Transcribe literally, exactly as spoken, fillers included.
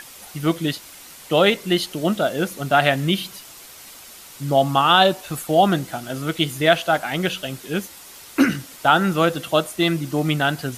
die wirklich deutlich drunter ist und daher nicht normal performen kann, also wirklich sehr stark eingeschränkt ist, dann sollte trotzdem die dominante